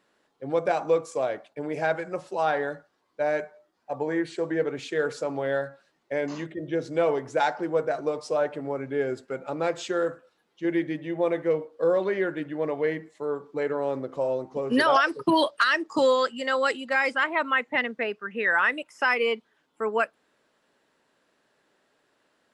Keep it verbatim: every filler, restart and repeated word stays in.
and what that looks like. And we have it in a flyer that I believe she'll be able to share somewhere. And you can just know exactly what that looks like and what it is. But I'm not sure, Judy, did you want to go early or did you want to wait for later on the call and close? No, I'm cool. I'm cool. You know what, you guys, I have my pen and paper here. I'm excited for what